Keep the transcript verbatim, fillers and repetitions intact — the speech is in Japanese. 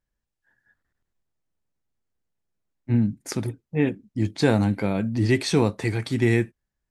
うん。それって言っちゃなんか履歴書は手書きで